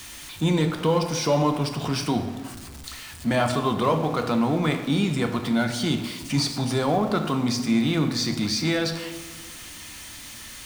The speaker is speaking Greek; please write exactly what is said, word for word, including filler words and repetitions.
είναι εκτός του σώματος του Χριστού. Με αυτόν τον τρόπο κατανοούμε ήδη από την αρχή τη σπουδαιότητα των μυστηρίων της Εκκλησίας